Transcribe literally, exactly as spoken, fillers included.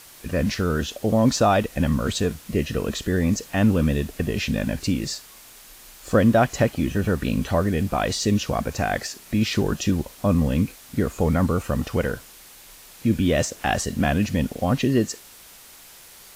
adventurers alongside an immersive digital experience and limited edition N F Ts. Friend dot tech users are being targeted by SIM swap attacks. Be sure to unlink your phone number from Twitter. U B S Asset Management launches its